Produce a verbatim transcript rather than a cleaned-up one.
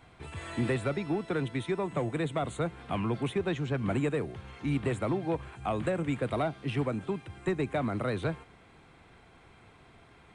Des de Vigo, transmissió del Taugrés Barça, amb locució de Josep Maria Déu. I des de Lugo, el derbi català Joventut T D K Manresa,